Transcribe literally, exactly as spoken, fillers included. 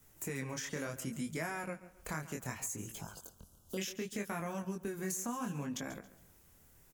طی مشکلاتی دیگر ترک تحصیل کرد. عشقی که قرار بود به وصال منجر